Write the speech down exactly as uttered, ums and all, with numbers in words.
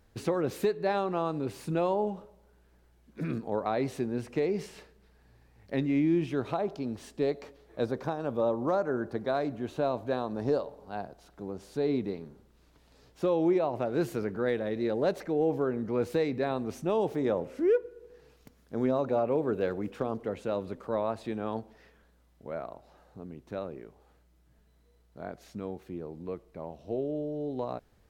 sort of sit down on the snow, or ice in this case, and you use your hiking stick as a kind of a rudder to guide yourself down the hill. That's glissading. So we all thought, this is a great idea. Let's go over and glissade down the snowfield. And we all got over there. We trumped ourselves across, you know. Well, let me tell you, that snowfield looked a whole lot